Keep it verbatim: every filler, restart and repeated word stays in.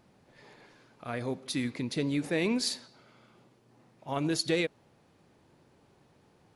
I hope to continue things on this day.